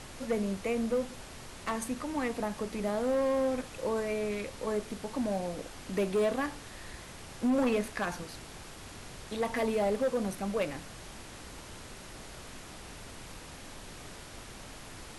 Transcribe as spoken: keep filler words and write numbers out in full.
de Nintendo, así como de francotirador o de, o de tipo como de guerra, muy escasos, y la calidad del juego no es tan buena.